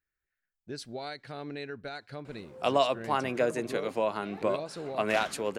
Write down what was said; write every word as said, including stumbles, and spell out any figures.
This Y Combinator back company. A lot of planning goes into it beforehand, but on the actual